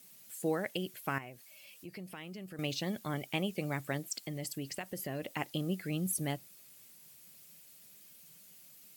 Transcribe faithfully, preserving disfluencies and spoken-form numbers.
four eight five. You can find information on anything referenced in this week's episode at amy green smith